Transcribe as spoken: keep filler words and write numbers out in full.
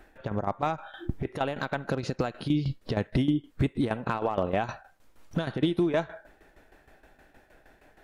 jam berapa, bit kalian akan ke reset lagi jadi bit yang awal ya. Nah, jadi itu ya.